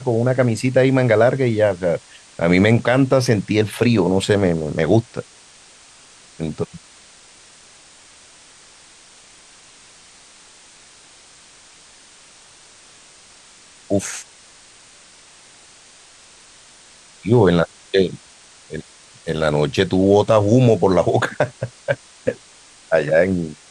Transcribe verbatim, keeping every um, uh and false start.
con una camisita y manga larga y ya, o sea, a mí me encanta sentir el frío, no sé, me, me, me gusta. Entonces, uf, tío, en la, en, en- en la noche tú botas humo por la boca allá en,